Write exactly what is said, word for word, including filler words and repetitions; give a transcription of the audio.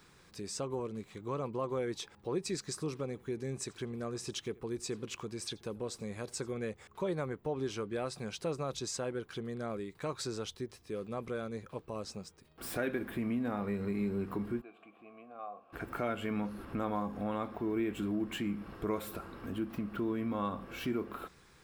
Sagovornik je Goran Blagojević, policijski službenik u jedinici kriminalističke policije Brčkog distrikta Bosne i Hercegovine, koji nam je pobliže objasnio šta znači sajber kriminal i kako se zaštititi od nabrojanih opasnosti. Sajber kriminal ili, ili kompjuterski kriminal, kad kažemo, nama onako riječ zvuči prosta, međutim tu ima širok